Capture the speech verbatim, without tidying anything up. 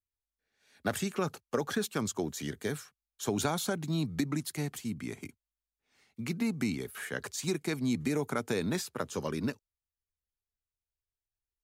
Například pro křesťanskou církev jsou zásadní biblické příběhy. Kdyby je však církevní byrokraté nespracovali ne